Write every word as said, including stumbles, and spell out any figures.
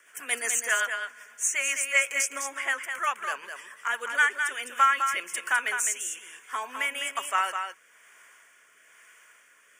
Minister says there is no health problem. I would like to invite him to come and see how many of our